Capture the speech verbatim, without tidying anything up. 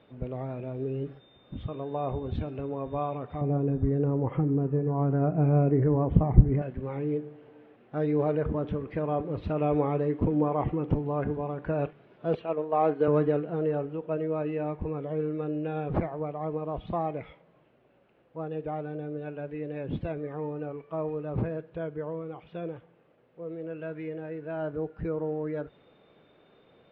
رب العالمين، صلى الله وسلم وبارك على نبينا محمد وعلى آله وصحبه أجمعين. أيها الإخوة الكرام، السلام عليكم ورحمة الله وبركاته. أسأل الله عز وجل أن يرزقني وإياكم العلم النافع والعمل الصالح، وأن يجعلنا من الذين يستمعون القول فيتبعون أحسنه، ومن الذين إذا ذكروا يذكرون.